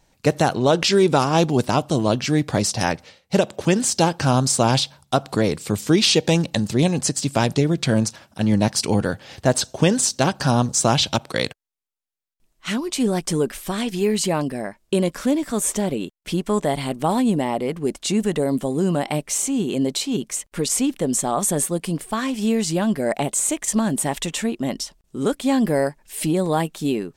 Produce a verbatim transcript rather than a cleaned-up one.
Get that luxury vibe without the luxury price tag. Hit up quince.com slash upgrade for free shipping and three sixty-five day returns on your next order. That's quince.com slash upgrade. How would you like to look five years younger? In a clinical study, people that had volume added with Juvederm Voluma X C in the cheeks perceived themselves as looking five years younger at six months after treatment. Look younger, feel like you.